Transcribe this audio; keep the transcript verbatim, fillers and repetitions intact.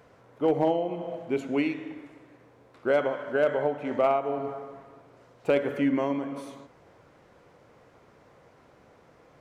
Go home this week, grab a, grab a hold of your Bible, take a few moments.